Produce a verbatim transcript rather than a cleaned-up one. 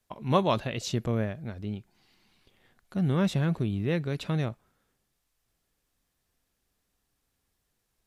没跑脱一千一百万外地人。搿侬也想想看，现在搿腔调，